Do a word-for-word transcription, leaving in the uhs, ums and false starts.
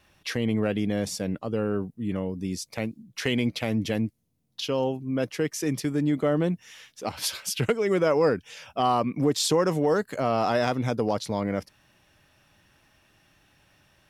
training readiness and other, you know, these ten, training tangential metrics into the new Garmin. So I'm struggling with that word, um, which sort of work. Uh, I haven't had the watch long enough to